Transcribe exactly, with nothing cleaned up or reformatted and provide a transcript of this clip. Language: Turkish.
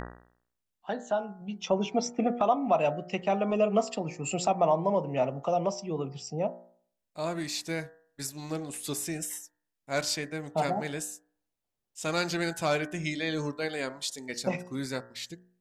Hani sen bir çalışma stilin falan mı var ya? Bu tekerlemeleri nasıl çalışıyorsun? Sen ben anlamadım yani. Bu kadar nasıl iyi olabilirsin ya? Abi işte biz bunların ustasıyız. Her şeyde Aha. mükemmeliz. Sen anca beni tarihte hileyle hurdayla yenmiştin geçen. Quiz yapmıştık.